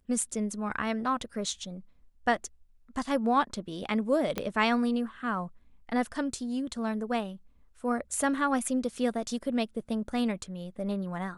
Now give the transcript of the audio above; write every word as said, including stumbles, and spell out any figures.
Miss Dinsmore, I am not a Christian, but, but I want to be, and would, if I only knew how, and I've come to you to learn the way, for somehow I seem to feel that you could make the thing plainer to me than anyone else.